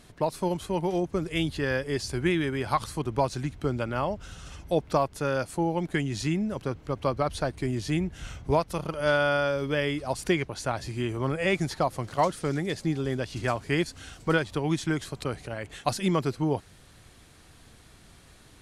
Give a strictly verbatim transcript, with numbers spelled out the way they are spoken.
platforms voor geopend. Eentje is de w w w punt hartvoordebasiliek punt n l. Op dat uh, forum kun je zien, op dat, op dat website kun je zien wat er, uh, wij als tegenprestatie geven. Want een eigenschap van crowdfunding is niet alleen dat je geld geeft, maar dat je er ook iets leuks voor terugkrijgt. Als iemand het woord